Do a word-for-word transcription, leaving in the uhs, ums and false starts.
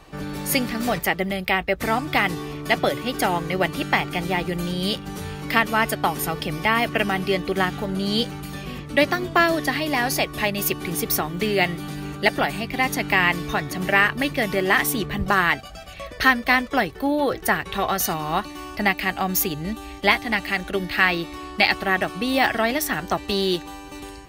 ซึ่งทั้งหมดจะดำเนินการไปพร้อมกันและเปิดให้จองในวันที่แปดกันยายนนี้คาดว่าจะตอกเสาเข็มได้ประมาณเดือนตุลาคมนี้โดยตั้งเป้าจะให้แล้วเสร็จภายใน สิบถึงสิบสอง เดือนและปล่อยให้ข้าราชการผ่อนชำระไม่เกินเดือนละ สี่พัน บาทผ่านการปล่อยกู้จากทอส.ธนาคารออมสินและธนาคารกรุงไทยในอัตราดอกเบี้ยร้อยละสามต่อปี